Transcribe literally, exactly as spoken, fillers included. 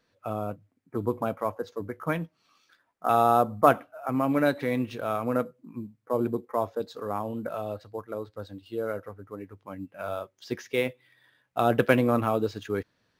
uh, to book my profits for Bitcoin. Uh, but I'm, I'm going to change, uh, I'm going to probably book profits around uh, support levels present here at roughly twenty-two point six K, uh, depending on how the situation